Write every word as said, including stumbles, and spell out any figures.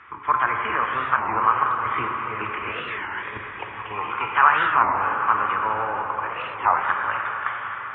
fortalecido, un partido más fortalecido que el que, que, que estaba ahí cuando, cuando llegó Chávez al poder.